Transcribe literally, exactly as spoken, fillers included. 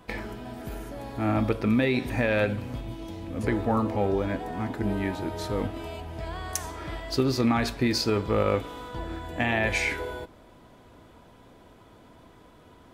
Uh, but the mate had a big wormhole in it. I couldn't use it, so so this is a nice piece of uh, ash